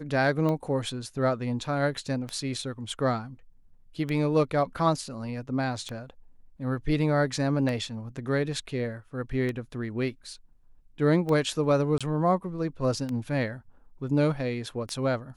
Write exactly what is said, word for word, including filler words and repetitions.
diagonal courses throughout the entire extent of sea circumscribed, keeping a lookout constantly at the masthead, and repeating our examination with the greatest care for a period of three weeks, during which the weather was remarkably pleasant and fair, with no haze whatsoever.